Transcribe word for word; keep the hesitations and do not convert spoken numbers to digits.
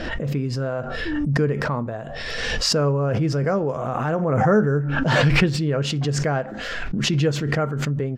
if he's uh, good at combat. So uh, he's like, oh, uh, I don't want to hurt her because, you know, she just got, she just recovered from being